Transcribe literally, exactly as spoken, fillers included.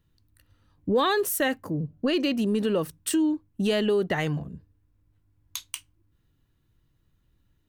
one circle wey dey the middle of two yellow diamond.